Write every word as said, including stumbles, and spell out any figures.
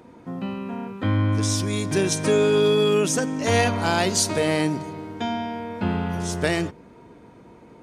The sweetest hours that ever I spent, spent